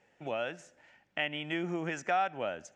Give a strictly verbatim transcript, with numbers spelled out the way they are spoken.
was, and he knew who his God was.